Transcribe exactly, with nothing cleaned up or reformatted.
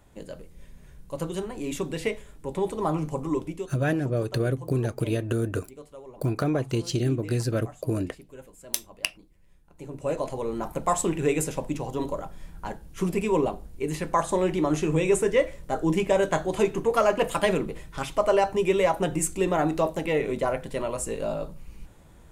হয়ে যাবে। কথা বুঝেন না? এইসব দেশে প্রথমত মানুষ ভদ্রলোক, দ্বিতীয়ত abana bawe tabarukunda kuriya dodo konkamba techiren bogeze barukunda এমন ভাবে আপনি আপনি এখন ভয়ে কথা বলেন না, আপনার পার্সোনালিটি হয়ে গেছে সবকিছু হজম করা। আর শুরু থেকেই বললাম এই দেশের পার্সোনালিটি মানুষের হয়ে গেছে যে তার অধিকারে তার কোথাও একটু টোকা লাগলে ফাটাই ফেলবে। হাসপাতালে আপনি গেলে আপনার ডিসক্লেমার, আমি তো আপনাকে ওই যে আরেকটা চ্যানেল আছে